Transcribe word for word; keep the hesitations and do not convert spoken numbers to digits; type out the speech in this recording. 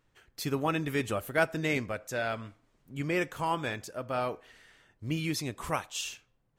to the one individual. I forgot the name, but um, you made a comment about me using a crutch.